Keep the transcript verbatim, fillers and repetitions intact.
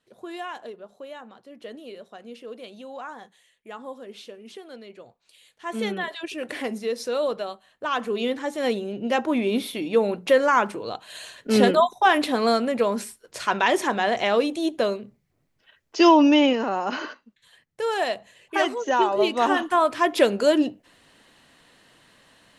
灰暗，呃，不灰暗嘛，就是整体环境是有点幽暗，然后很神圣的那种。它现在嗯就是感觉所有的蜡烛，因为它现在已经应该不允许用真蜡烛了，全都嗯，换成了那种惨白惨白的 L E D 灯。救命啊！对，然太后你就可以假了吧！看到它整个里